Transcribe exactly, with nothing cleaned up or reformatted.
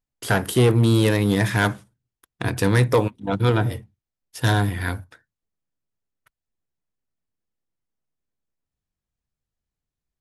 สารเคมีอะไรเงี้ยครับอาจจะไม่ตรงแนวเท่าไหร่ใช่ครับ